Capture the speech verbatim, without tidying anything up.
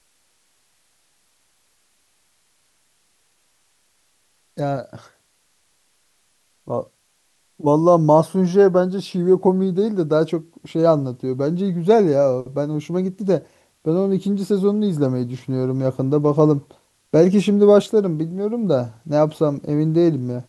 Ya va- vallahi Mahsun J bence şive komiği değil de daha çok şey anlatıyor. Bence güzel ya. Ben hoşuma gitti de ben onun ikinci sezonunu izlemeyi düşünüyorum yakında bakalım. Belki şimdi başlarım bilmiyorum da ne yapsam emin değilim ya.